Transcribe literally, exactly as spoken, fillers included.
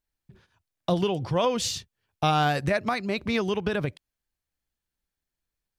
a little gross. Uh, that might make me a little bit of a